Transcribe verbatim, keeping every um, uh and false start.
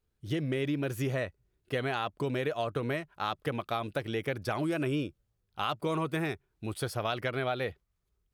یہ میری مرضی ہے کہ میں آپ کو میرے آٹو میں آپ کے مقام تک لے کر جاؤں یا نہیں۔ آپ کون ہوتے ہیں مجھ سے سوال کرنے والے؟